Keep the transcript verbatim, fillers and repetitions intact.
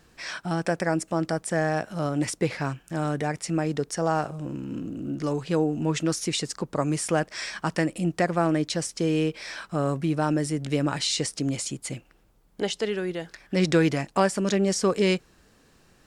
Ta transplantace nespěchá. Dárci mají docela dlouhou možnost si všecko promyslet a ten interval nejčastěji bývá mezi dvěma až šesti měsíci. Než tedy dojde? Než dojde, ale samozřejmě jsou i